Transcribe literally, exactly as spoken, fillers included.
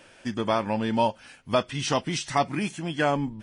به برنامه ما و پیشا پیش تبریک میگم